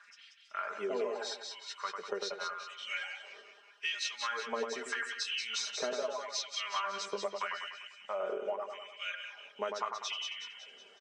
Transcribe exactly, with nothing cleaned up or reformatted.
Uh, he was oh, always yeah. quite the personality. Yeah, so my, my two favorite teams kind of along similar lines from a player, uh, one of them, but my top team